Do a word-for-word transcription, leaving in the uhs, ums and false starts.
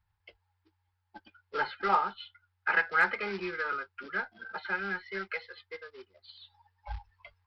Les flors, arraconat aquell llibre de lectura, passaren a ser el que s'espera d'elles.